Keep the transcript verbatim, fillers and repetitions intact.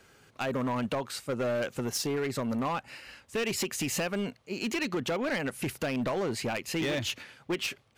eight or nine dogs for the for the series on the night. thirty sixty-seven, he did a good job. We went around at fifteen dollars, Yatesy, yeah. which which